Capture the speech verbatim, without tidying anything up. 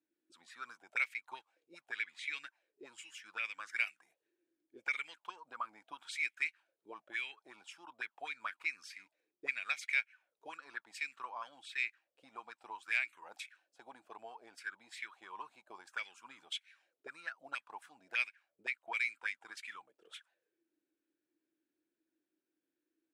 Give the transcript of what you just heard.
transmisiones de tráfico y televisión en su ciudad más grande. El terremoto de magnitud siete golpeó el sur de Point Mackenzie, en Alaska, con el epicentro a once kilómetros de Anchorage, según informó el Servicio Geológico de Estados Unidos. Tenía una profundidad de cuarenta y tres kilómetros.